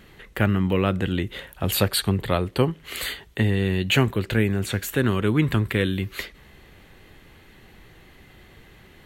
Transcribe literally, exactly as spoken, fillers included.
Cannonball Adderley al sax contralto, eh, John Coltrane al sax tenore, Wynton Kelly